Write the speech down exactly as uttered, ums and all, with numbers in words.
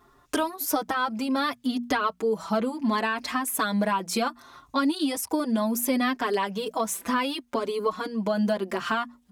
सत्रौँ शताब्दीमा यी टापुहरू मराठा साम्राज्य अनि यसको नौसेनाका लागि अस्थायी परिवहन बन्दरगाह